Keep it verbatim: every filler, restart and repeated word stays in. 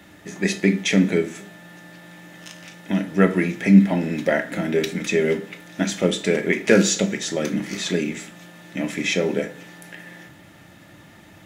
this big chunk of like rubbery ping pong back kind of material. That's supposed to, it does stop it sliding off your sleeve, you know, off your shoulder.